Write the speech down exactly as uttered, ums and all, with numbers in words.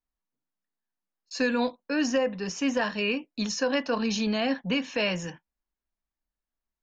Selon Eusèbe de Césarée, il serait originaire d'Éphèse.